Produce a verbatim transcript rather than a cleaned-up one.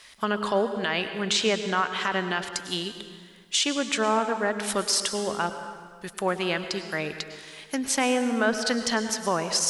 On a cold night, when she had not had enough to eat, she would draw the red footstool up before the empty grate and say in the most intense voice,